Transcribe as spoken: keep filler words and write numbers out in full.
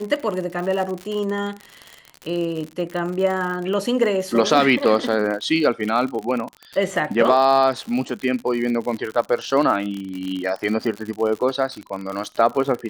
porque te cambia la rutina, eh, te cambian los ingresos. Los hábitos, eh, sí, al final, pues bueno, exacto. Llevas mucho tiempo viviendo con cierta persona y haciendo cierto tipo de cosas y cuando no está, pues al final